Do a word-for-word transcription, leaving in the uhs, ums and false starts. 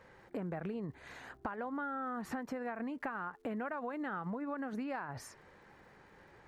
en Berlín. Paloma Sánchez Garnica, enhorabuena, muy buenos días.